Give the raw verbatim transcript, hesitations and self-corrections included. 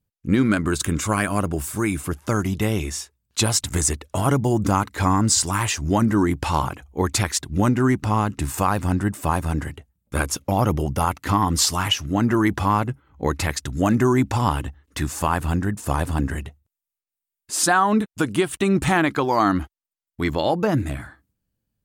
New members can try Audible free for thirty days. Just visit audible.com slash WonderyPod or text WonderyPod to five hundred five hundred. That's audible.com slash WonderyPod or text WonderyPod to five hundred five hundred. Sound the gifting panic alarm. We've all been there.